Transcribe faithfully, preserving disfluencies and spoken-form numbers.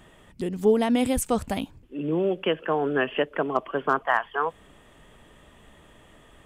De nouveau, la mairesse Fortin. Nous, qu'est-ce qu'on a fait comme représentation?